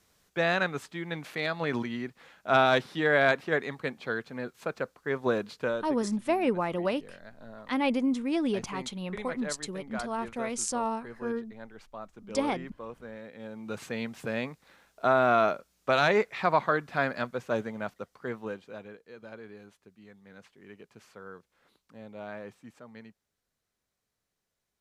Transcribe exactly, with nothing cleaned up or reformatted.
Ben. I'm the student and family lead uh, here at here at Imprint Church, and it's such a privilege to. to I wasn't very wide awake, um, and I didn't really I attach any importance to it until God after I saw her and responsibility, dead. Both in, in the same thing. Uh, but I have a hard time emphasizing enough the privilege that it that it is to be in ministry, to get to serve, and I see so many